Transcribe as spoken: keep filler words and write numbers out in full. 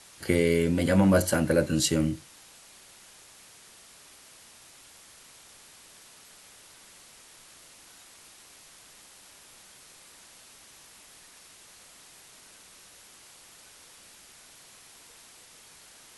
que me llaman bastante la atención.